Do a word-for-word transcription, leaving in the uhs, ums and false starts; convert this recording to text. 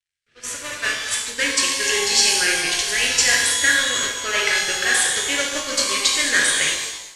Studenci, którzy dzisiaj mają jeszcze zajęcia, staną w kolejkach do kas dopiero po godzinie czternastej.